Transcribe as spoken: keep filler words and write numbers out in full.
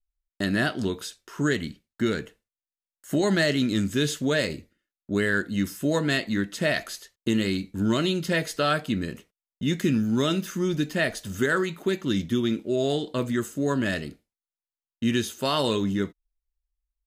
And that looks pretty good. Formatting in this way, where you format your text in a running text document, you can run through the text very quickly doing all of your formatting. You just follow your